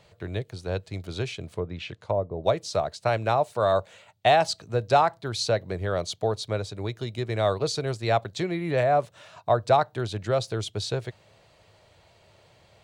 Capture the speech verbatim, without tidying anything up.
Doctor Nick is the head team physician for the Chicago White Sox. Time now for our Ask the Doctor segment here on Sports Medicine Weekly, giving our listeners the opportunity to have our doctors address their specific